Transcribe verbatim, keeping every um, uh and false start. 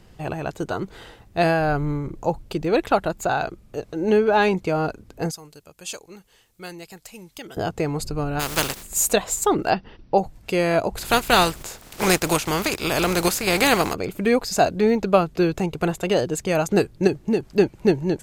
hela, hela tiden. Um, och det är väl klart att så här, nu är inte jag en sån typ av person, men jag kan tänka mig att det måste vara väldigt stressande. Och eh, också framförallt om det inte går som man vill, eller om det går segare än vad man vill. För du är också så här, du är inte bara att du tänker på nästa grej, det ska göras nu, nu, nu, nu, nu, nu.